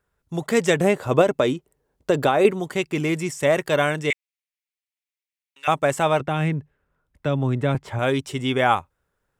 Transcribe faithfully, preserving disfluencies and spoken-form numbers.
मूंखे जॾहिं ख़बर पई त गाइड मूंखे क़िले जी सैर कराइण जे चङा पैसा वरिता आहिनि, त मुंहिंजा छह ई छिॼी विया।